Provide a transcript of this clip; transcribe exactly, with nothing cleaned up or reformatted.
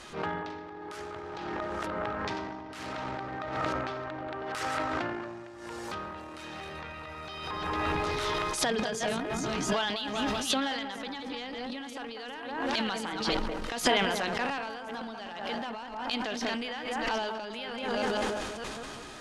Salutacions, bona nit, som l'Helena Peñafiel i una servidora, Emma Sánchez, que serem les encarregades de moderar aquest debat entre els candidats a l'alcaldia de